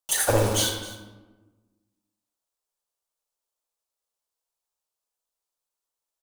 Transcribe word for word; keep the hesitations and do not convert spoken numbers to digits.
diferents.